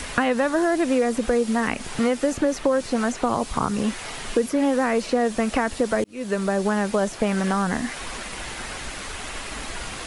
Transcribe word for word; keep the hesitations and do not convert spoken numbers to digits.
I have ever heard of you as a brave knight, and if this misfortune must fall upon me, would sooner that I should have been captured by you than by one of less fame and honor.